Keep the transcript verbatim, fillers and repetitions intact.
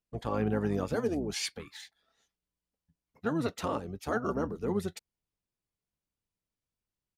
time and everything else. Everything was space. There was a time, it's hard to remember, there was a